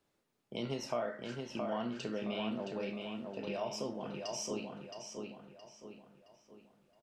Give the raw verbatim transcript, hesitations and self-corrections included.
In his heart, in his he heart, wanted to remain awake, but he also wanted to sleep.